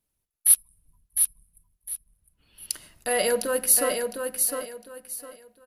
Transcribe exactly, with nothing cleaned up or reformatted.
Eu tô aqui só, eu tô aqui só, eu tô aqui só, eu tô